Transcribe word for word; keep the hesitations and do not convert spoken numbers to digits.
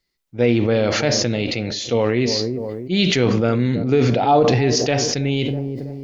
They were fascinating stories. Each of them lived out his destiny